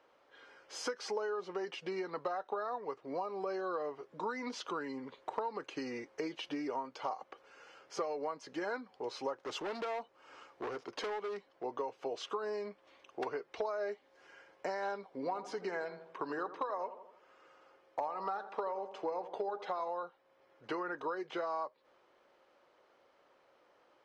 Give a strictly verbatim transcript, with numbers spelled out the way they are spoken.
Six layers of H D in the background with one layer of green screen chroma key H D on top. So once again, we'll select this window, we'll hit the tilde, we'll go full screen, we'll hit play, and once again, Premiere Pro on a Mac Pro twelve core tower, doing a great job.